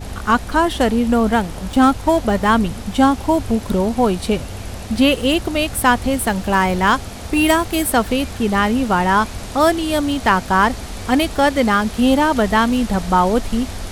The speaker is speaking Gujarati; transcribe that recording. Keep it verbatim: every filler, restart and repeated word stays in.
આખા શરીરનો રંગ ઝાંખો બદામી ઝાંખો ભૂખરો હોય છે, જે એકમેક સાથે સંકળાયેલા પીળા કે સફેદ કિનારીવાળા અનિયમિત આકાર અને કદના ઘેરા બદામી ધબ્બાઓથી